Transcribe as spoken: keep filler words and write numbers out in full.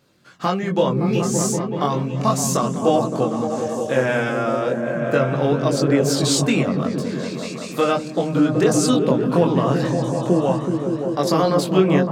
Han är ju bara missanpassad bakom eh, den, alltså det systemet. För att om du dessutom kollar på, alltså han har sprungit